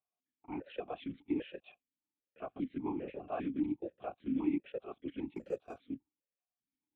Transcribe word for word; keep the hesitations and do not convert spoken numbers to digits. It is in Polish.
Nie trzeba się spieszyć. Prawnicy bowiem żądają wyników pracy mojej przed rozpoczęciem procesu.